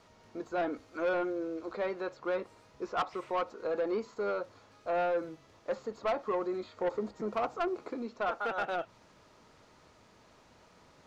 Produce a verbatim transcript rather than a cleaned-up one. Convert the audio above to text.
mit seinem, ähm, okay, that's great, ist ab sofort äh, der nächste ähm, S C zwei Pro, den ich vor fünfzehn Parts angekündigt habe.